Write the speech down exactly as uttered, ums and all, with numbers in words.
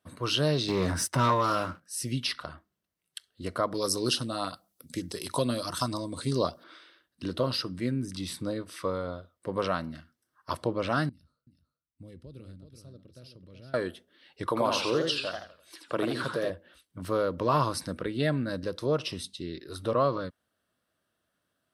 В пожежі стала свічка, яка була залишена під іконою Архангела Михаїла для того, щоб він здійснив побажання. А в побажаннях мої подруги написали про те, що бажають якомога швидше переїхати в благосне, приємне для творчості, здорове